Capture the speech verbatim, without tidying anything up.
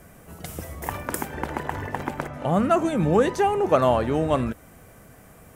あんな風に燃えちゃうのかな、溶岩の。